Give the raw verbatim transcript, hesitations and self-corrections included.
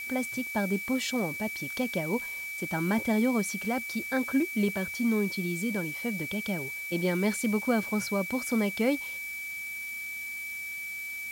plastique par des pochons en papier cacao. C'est un matériau recyclable qui inclut les parties non utilisées dans les fèves de cacao. Eh bien, merci beaucoup à François pour son accueil.